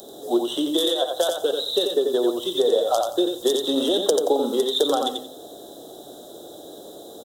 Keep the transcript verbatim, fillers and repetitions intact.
uccidere, această sete de ucidere atât de stringentă cum Ghesemani